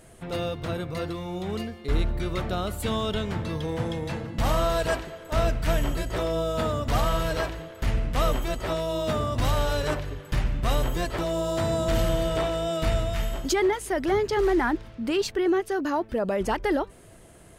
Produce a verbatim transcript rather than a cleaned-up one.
भर भरून एकवटा स्यो रंग हो। भारत अखंड तो भारत भव्य तो भारत भव्य तो। जेन्ना सगळ्यांच्या मनात देशप्रेमाचो भाव प्रबळ जातलो